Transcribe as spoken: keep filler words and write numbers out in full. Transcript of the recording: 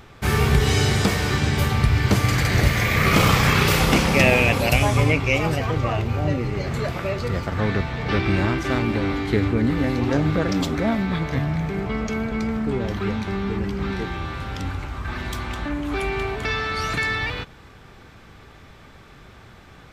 Sekarang kayaknya kayaknya itu gampang gitu ya. Ya karena udah udah biasa, udah jagonya yang gambar emang gampang kan. Itu aja dengan cantik.